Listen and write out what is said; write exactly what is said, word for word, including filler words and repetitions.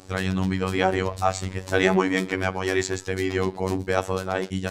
trayendo un vídeo diario, así que estaría muy bien que me apoyarais este vídeo con un pedazo de like y ya.